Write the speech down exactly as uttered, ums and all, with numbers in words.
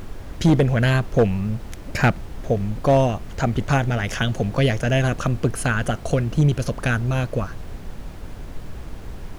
พี่เป็นหัวหน้าผมครับผมก็ทำผิดพลาดมาหลายครั้งผมก็อยากจะได้รับคำปรึกษาจากคนที่มีประสบการณ์มากกว่า